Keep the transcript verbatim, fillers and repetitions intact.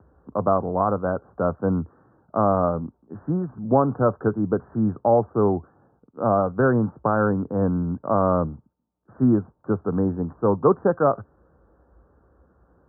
about a lot of that stuff. And um, she's one tough cookie, but she's also uh, very inspiring, and um, she is just amazing. So go check her out.